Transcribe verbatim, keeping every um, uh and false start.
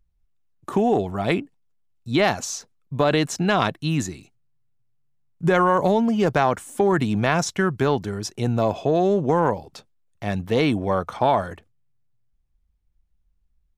Cool, right? Yes, but it's not easy. There are only about forty master builders in the whole world, and they work hard.